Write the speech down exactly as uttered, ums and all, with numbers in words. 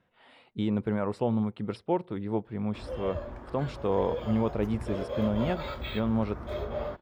И, например, условному киберспорту его преимущество в том, что у него традиции за спиной нет, и он может